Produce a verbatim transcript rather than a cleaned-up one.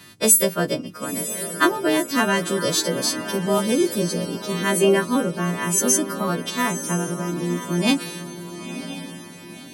استفاده میکنه. اما باید توجه داشته باشید که واحد تجاری که هزینه ها رو بر اساس کارکرد طبقه بندی میکنه